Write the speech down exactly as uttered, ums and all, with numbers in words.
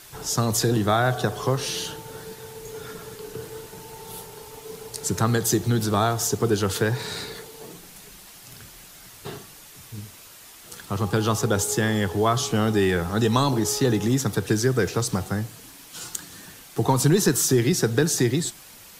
Sentir l'hiver qui approche. C'est temps de mettre ses pneus d'hiver si ce n'est pas déjà fait. Alors, je m'appelle Jean-Sébastien Roy, je suis un des, un des membres ici à l'Église. Ça me fait plaisir d'être là ce matin. Pour continuer cette série, cette belle série